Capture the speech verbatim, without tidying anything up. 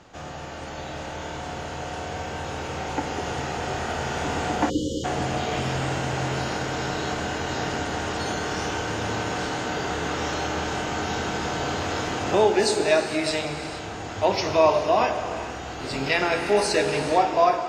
All this without using ultraviolet light, using Nano four seventy white light